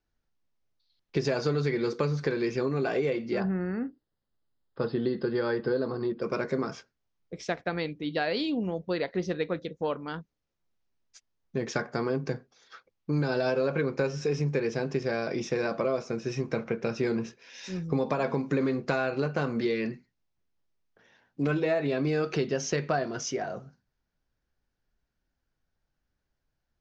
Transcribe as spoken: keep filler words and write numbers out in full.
Que sea solo seguir los pasos que le dice a uno la I A y ya. Ujú, Facilito, llevadito de la manito, ¿para qué más? exactamente. Y ya de ahí uno podría crecer de cualquier forma. Exactamente. No, la verdad la pregunta es, es interesante y se, da- y se da para bastantes interpretaciones. Como para Ujú. complementarla también, no le daría miedo que ella sepa demasiado.